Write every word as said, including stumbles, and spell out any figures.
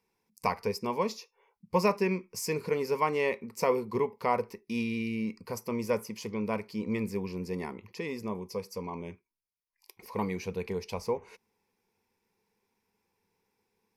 Tak, to jest nowość. Poza tym synchronizowanie całych grup kart i kustomizacji przeglądarki między urządzeniami. Czyli znowu coś, co mamy w Chromie już od jakiegoś czasu.